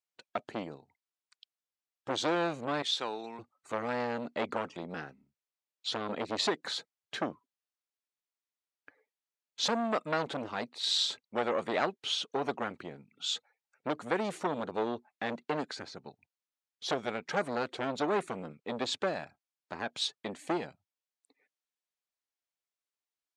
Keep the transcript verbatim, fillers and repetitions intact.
appeal. Preserve my soul, for I am a godly man. Psalm eighty-six, two. Some mountain heights, whether of the Alps or the Grampians, look very formidable and inaccessible, so that a traveller turns away from them in despair, perhaps in fear.